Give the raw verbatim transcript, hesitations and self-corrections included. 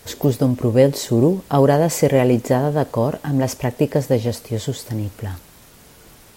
Cadascun d'on prové el suro haurà de ser realitzada d'acord amb les pràctiques de gestió sostenible.